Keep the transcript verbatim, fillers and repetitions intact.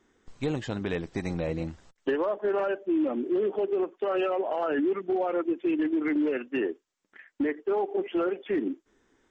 Gelin şonu bilelikde dinleýin. Cevap vilayetinden uykuculukta ayal ayır bu arada söylediğim verdi. Mekte okuşlar için